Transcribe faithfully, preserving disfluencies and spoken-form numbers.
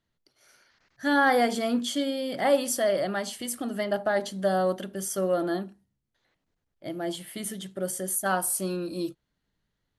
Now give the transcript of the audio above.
Ai, a gente. É isso, é, é mais difícil quando vem da parte da outra pessoa, né? É mais difícil de processar, assim,